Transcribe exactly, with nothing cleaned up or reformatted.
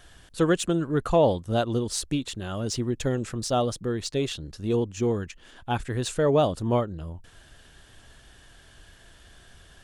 Sir Richmond recalled that little speech now as he returned from Salisbury Station to the Old George after his farewell to Martineau.